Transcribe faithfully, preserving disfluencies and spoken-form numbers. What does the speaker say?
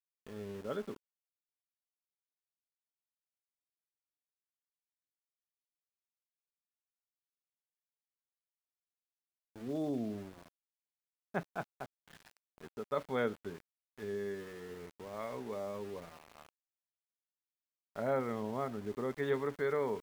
Eh, dale tú. Uh. Esto está fuerte. Eh, wow, wow, wow. Ah, no, mano, yo creo que yo prefiero